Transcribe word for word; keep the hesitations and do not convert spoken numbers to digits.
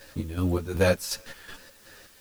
You know, whether that's